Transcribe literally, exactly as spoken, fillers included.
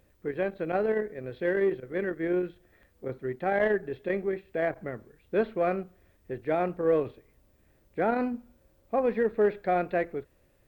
presents another in a series of interviews with retired distinguished staff members. This one is John Perosi. John, what was your first contact with